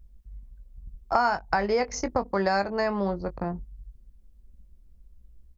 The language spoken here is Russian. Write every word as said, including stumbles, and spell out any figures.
а алекси популярная музыка